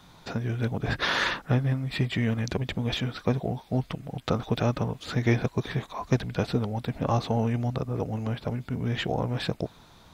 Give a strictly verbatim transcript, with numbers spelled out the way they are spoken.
さんじゅうぜん後です。来年のにせんじゅうよねん、多分一分が就活でこうと思ったので、ここであなたの政権策をかけてみたら、それでも思ってみたら、ああ、そういうもんだったと思いました。嬉しくわかりました。